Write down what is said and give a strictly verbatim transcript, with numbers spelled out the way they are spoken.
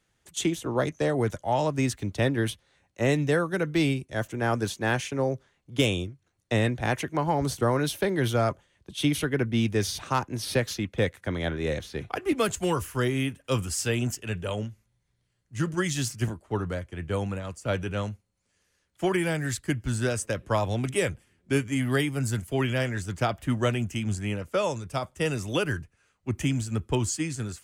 The Chiefs are right there with all of these contenders, and they're going to be, after now this national game, and Patrick Mahomes throwing his fingers up, the Chiefs are going to be this hot and sexy pick coming out of the A F C. I'd be much more afraid of the Saints in a dome. Drew Brees is a different quarterback in a dome and outside the dome. 49ers could possess that problem. Again, the, the Ravens and 49ers, the top two running teams in the N F L, and the top ten is littered with teams in the postseason as